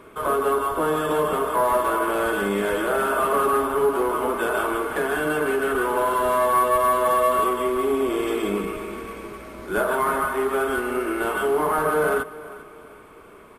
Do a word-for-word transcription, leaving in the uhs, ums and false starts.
لأعذبنه عذابا